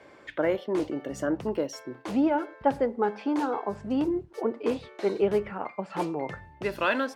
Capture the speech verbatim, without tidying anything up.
sprechen mit interessanten Gästen. Wir, das sind Martina aus Wien und ich bin Erika aus Hamburg. Wir freuen uns,